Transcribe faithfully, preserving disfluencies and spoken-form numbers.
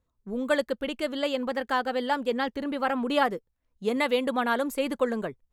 உங்களுக்குப் பிடிக்கவில்லை என்பதற்காகவெல்லாம் என்னால் திரும்பி வர முடியாது. என்ன வேண்டுமானாலும் செய்து கொள்ளுங்கள்.